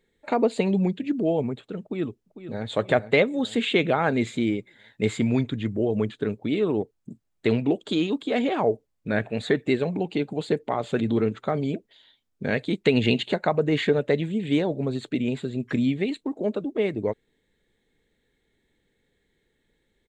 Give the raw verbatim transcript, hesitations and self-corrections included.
acaba sendo muito de boa, muito tranquilo, né? Só que até você chegar nesse, nesse muito de boa, muito tranquilo, tem um bloqueio que é real, né? Com certeza é um bloqueio que você passa ali durante o caminho, né? Que tem gente que acaba deixando até de viver algumas experiências incríveis por conta do medo, igual